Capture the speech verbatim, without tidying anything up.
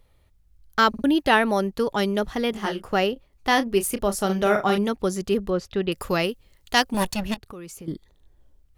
আপুনি তাৰ মনটো অন্যফালে ঢাল খুৱাই তাক বেছি পছন্দৰ অন্য পজিটিভ বস্তু দেখুৱাই তাক মটিভেট কৰিছিল।